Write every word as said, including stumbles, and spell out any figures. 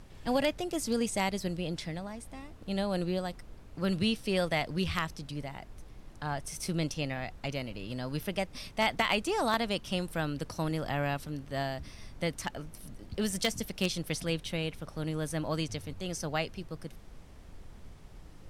And what I think is really sad is when we internalize that, you know, when we're like, when we feel that we have to do that uh, to, to maintain our identity. You know, we forget that the idea, a lot of it came from the colonial era, from the, the t- it was a justification for slave trade, for colonialism, all these different things. So white people could